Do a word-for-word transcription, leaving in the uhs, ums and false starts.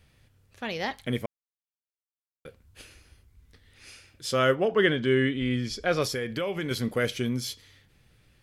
Funny that. And if I... So what we're going to do is, as I said, delve into some questions.